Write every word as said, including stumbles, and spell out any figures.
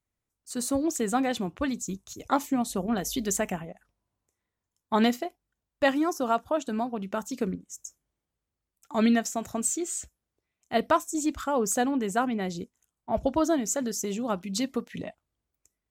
Ce seront ses engagements politiques qui influenceront la suite de sa carrière. En effet, Perrien se rapproche de membres du Parti communiste. En mille neuf cent trente-six, elle participera au Salon des Arts ménagers en proposant une salle de séjour à budget populaire.